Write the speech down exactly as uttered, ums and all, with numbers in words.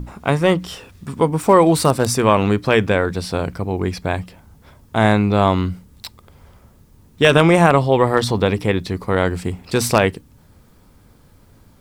I think b- before Ulsa Festival, we played there just a couple of weeks back. And um, yeah, then we had a whole rehearsal dedicated to choreography. Just like